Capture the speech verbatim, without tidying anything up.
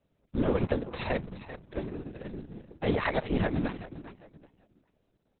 لو انت بتحب اي حاجة فيها من